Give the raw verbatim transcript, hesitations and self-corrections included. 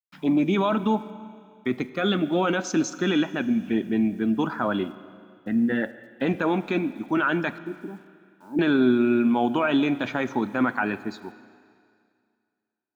ان دي برضو بتتكلم جوه نفس السكيل اللي احنا بن بن بندور حواليه، ان انت ممكن يكون عندك فكره عن الموضوع اللي انت شايفه قدامك على الفيسبوك،